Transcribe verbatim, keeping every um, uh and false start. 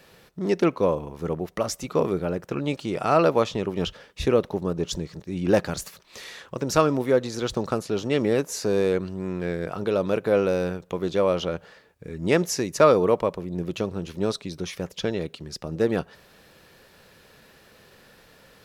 Nie tylko wyrobów plastikowych, elektroniki, ale właśnie również środków medycznych i lekarstw. O tym samym mówiła dziś zresztą kanclerz Niemiec. Angela Merkel powiedziała, że Niemcy i cała Europa powinny wyciągnąć wnioski z doświadczenia, jakim jest pandemia.